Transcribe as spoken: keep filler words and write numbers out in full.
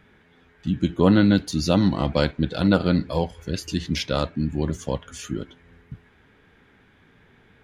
Die begonnene Zusammenarbeit mit anderen, auch westlichen Staaten wurde fortgeführt.